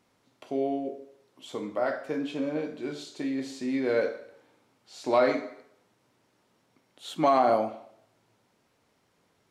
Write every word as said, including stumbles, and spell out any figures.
pull some back tension in it just till you see that slight smile